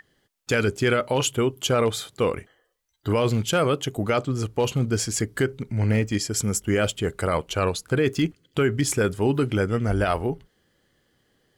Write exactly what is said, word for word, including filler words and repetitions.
Тя датира още от Чарлз втори. Това означава, че когато започнат да се секат монети с настоящия крал Чарлз трети, той би следвало да гледа наляво